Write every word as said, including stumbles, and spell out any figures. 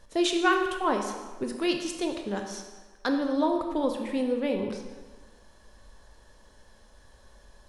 Though she rang twice, with great distinctness, and with a long pause between the rings,